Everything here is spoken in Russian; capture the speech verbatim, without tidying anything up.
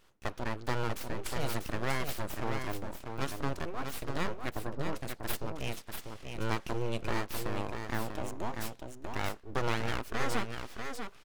который в данном случае закрывается фронтом. Наш фронтом всегда позволяет нас посмотреть на коммуникацию out of box. Банальная фраза,